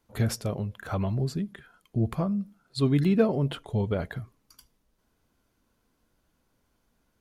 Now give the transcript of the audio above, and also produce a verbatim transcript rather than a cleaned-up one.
Orchester- und Kammermusik, Opern sowie Lieder und Chorwerke.